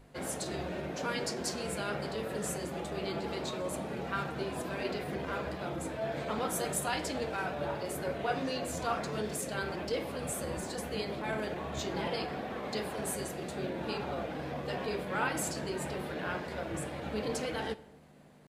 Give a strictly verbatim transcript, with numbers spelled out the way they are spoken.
It's to trying to tease out the differences between individuals who have these very different outcomes. And what's exciting about that is that when we start to understand the differences, just the inherent genetic differences between people that give rise to these different outcomes, we can take that